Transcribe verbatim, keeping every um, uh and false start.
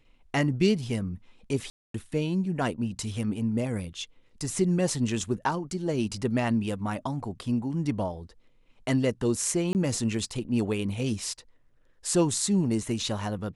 and bid him, if he would fain unite me to him in marriage, to send messengers without delay to demand me of my uncle King Gundebald, and let those same messengers take me away in haste, so soon as they shall have